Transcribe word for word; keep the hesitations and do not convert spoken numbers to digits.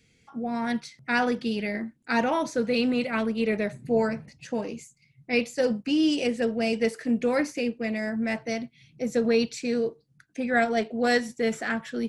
want alligator at all, so they made alligator their fourth choice, right? So B is a way, this Condorcet winner method is a way to figure out, like, was this actually